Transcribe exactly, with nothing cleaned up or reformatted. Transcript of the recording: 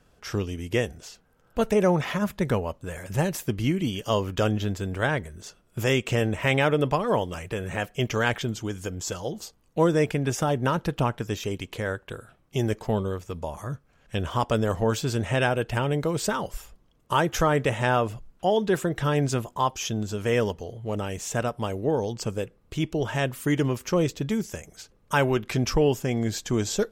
truly begins. But they don't have to go up there. That's the beauty of Dungeons and Dragons. They can hang out in the bar all night and have interactions with themselves, or they can decide not to talk to the shady character in the corner of the bar and hop on their horses and head out of town and go south. I tried to have all different kinds of options available when I set up my world so that people had freedom of choice to do things. I would control things to a certain